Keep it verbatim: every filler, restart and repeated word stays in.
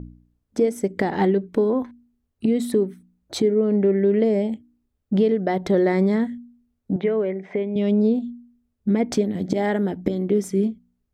Jessica Alupo, Yusuf Chirundu Lule, Gilbert Olanya, Joel Senyonyi, Martin Ojara Mapinduzi,